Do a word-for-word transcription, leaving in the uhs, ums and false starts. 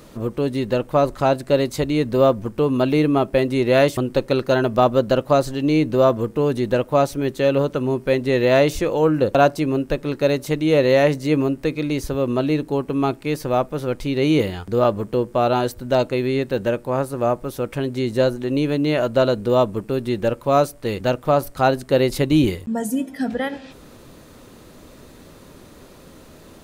भुट्टो जी दरख्वास्त खारिज करे छॾी। दुआ भुट्टो मलीर में पंहिंजी रिहाइश मुंतकिल करण बाबत दरख्वास्त ॾिनी। दुआ भुट्टो जी दरख्वास्त में चयल हो त मूं पंहिंजे रिहाइश ओल्ड कराची मुंतकिल करे छॾी आहे। रिहाइश जी मुंतकिली सबब मलीर कोर्ट में केस वापस वठी रही आहियां। दुआ भुट्टो पारां इस्तदा कई वई त दरख्वास्त वापस वठण जी इजाज़त ॾिनी वञे। अदालत दुआ भुट्टो जी दरख्वास्त ते दरख्वास्त खारिज करे छॾी आहे। मज़ीद ख़बरनि